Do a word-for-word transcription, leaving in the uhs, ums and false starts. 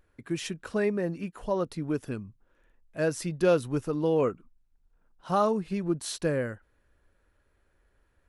should claim an equality with him, as he does with the Lord, how he would stare.